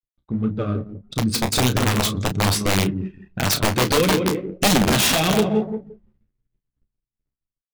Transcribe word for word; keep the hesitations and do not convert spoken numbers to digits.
con molta soddisfazione per i nostri ascoltatori, e lasciamo